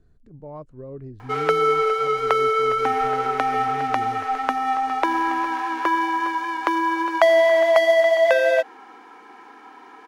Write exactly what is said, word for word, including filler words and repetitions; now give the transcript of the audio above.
Both wrote his numerous observations and